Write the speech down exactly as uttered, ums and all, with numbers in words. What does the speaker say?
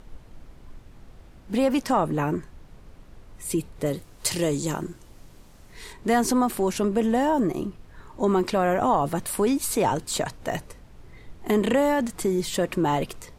Bredvid tavlan sitter tröjan. Den som man får som belöning om man klarar av att få i sig allt köttet. En röd t-shirt märkt